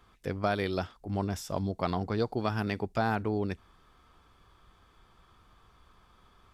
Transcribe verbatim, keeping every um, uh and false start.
välillä, kun monessa on mukana? Onko joku vähän niin kuin pääduunit